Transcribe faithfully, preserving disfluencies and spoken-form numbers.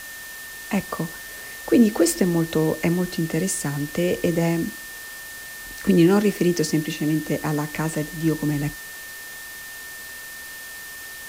Ecco, quindi questo è molto, è molto interessante ed è quindi non riferito semplicemente alla casa di Dio come la